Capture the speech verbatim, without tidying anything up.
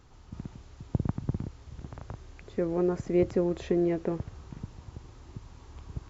чего на свете лучше нету